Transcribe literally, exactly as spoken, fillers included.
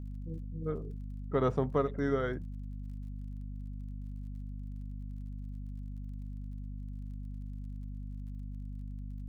No, corazón partido ahí.